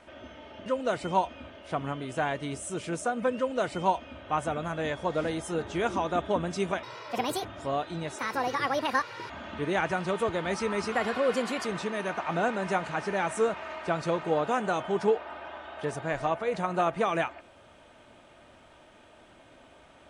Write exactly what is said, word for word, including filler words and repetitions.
中的时候，上半场比赛第四十三分钟的时候，巴塞罗那队获得了一次绝好的破门机会。这是梅西和伊涅斯塔做了一个二过一配合，吕迪亚将球做给梅西，梅西带球突入禁区，禁区内的大门门将卡西利亚斯将球果断的扑出，这次配合非常的漂亮。